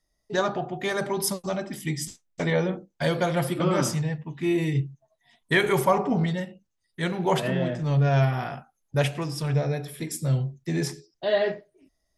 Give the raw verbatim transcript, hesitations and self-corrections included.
dela, pô, porque ela é produção da Netflix, tá ligado? Aí o cara já fica meio assim, Ah, né? Porque eu, eu falo por mim, né? Eu não gosto muito, é. não, da, das produções da Netflix, não. Entendeu? É.